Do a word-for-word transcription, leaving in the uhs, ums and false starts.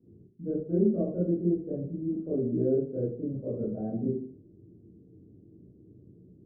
The French authorities continued for years searching for the bandits.